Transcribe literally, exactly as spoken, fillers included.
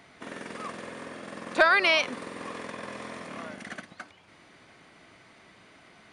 Turn it.